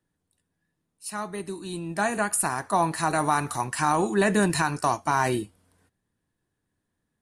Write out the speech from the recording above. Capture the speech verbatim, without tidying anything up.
ชาวเบดูอินได้รักษากองคาราวานของเขาและเดินทางต่อไป